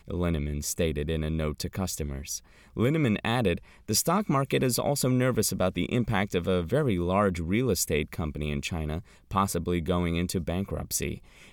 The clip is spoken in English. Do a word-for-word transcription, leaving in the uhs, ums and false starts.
Linneman stated in a note to customers. Linneman added, the stock market is also nervous about the impact of a very large real estate company in China possibly going into bankruptcy.